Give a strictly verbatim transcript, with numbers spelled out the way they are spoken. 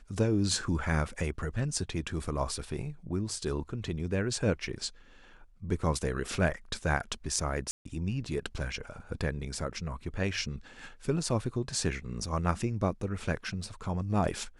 Those who have a propensity to philosophy will still continue their researches, because they reflect that, besides the immediate pleasure attending such an occupation, philosophical decisions are nothing but the reflections of common life,